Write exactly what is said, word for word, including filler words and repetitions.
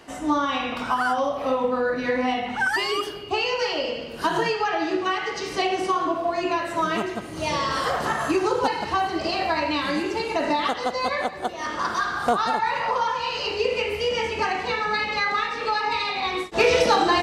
Slime all over your head. Hey, Haley, I'll tell you what, are you glad that you sang the song before you got slimed? Yeah. You look like Cousin Ant right now. Are you taking a bath in there? Yeah. All right, well, hey, if you can see this, you got a camera right there. Why don't you go ahead and get yourself nice.